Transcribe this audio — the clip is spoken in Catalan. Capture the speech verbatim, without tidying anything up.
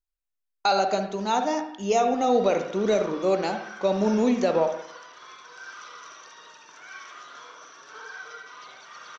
A la cantonada hi ha una obertura rodona com un ull de bou.